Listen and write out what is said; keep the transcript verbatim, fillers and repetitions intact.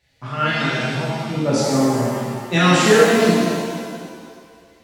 behind me, I don't keep us going. And I'll share with you